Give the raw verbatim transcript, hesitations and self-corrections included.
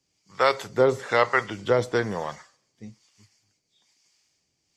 That doesn't happen to just anyone.